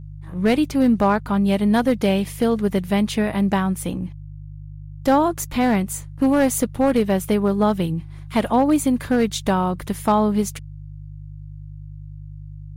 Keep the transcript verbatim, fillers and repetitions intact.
ready to embark on yet another day filled with adventure and bouncing. Dog's parents, who were as supportive as they were loving, had always encouraged Dog to follow his dreams.